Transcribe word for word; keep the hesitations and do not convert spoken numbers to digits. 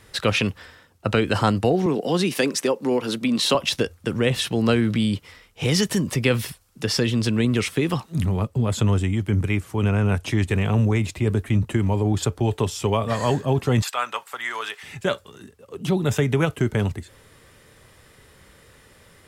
discussion about the handball rule. Ozzy thinks the uproar has been such that the refs will now be hesitant to give decisions in Rangers' favour. Well, listen, Ozzy, you've been brave phoning in on a Tuesday night. I'm wedged here between two Motherwell supporters, so I, I'll, I'll try and stand up for you, Ozzy. Joking aside, there were two penalties.